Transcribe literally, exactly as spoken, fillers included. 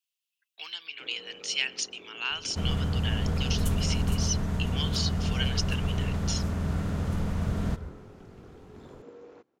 Una minoria d'ancians i malalts no abandonaren llurs domicilis i molts foren exterminats.